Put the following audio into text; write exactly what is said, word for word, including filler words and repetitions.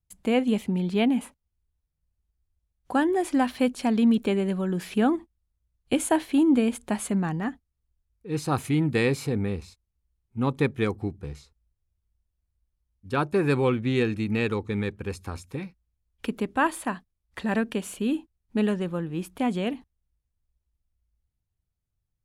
de diez mil yenes. ¿Cuándo es la fecha límite de devolución? ¿Es a fin de esta semana? Es a fin de ese mes. No te preocupes. ¿Ya te devolví el dinero que me prestaste? ¿Qué te pasa? Claro que sí. Me lo devolviste ayer.